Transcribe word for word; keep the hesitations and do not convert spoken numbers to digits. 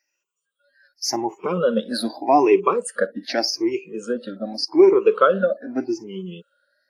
Самовпевнений і зухвалий батько під час своїх візитів до Москви радикально видозмінює.